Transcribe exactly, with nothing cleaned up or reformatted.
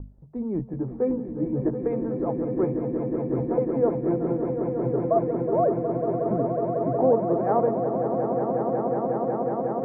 Continue to defend the independence of the press, the safety of journalists, and the public voice, because without it,